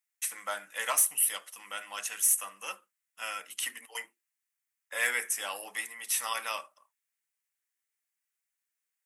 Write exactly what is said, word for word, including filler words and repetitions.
Ben Erasmus yaptım ben Macaristan'da. Ee, iki bin on Evet ya, o benim için hala